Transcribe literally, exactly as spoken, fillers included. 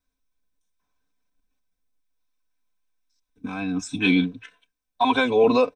Aynen sıcak girdi. Ama kanka orada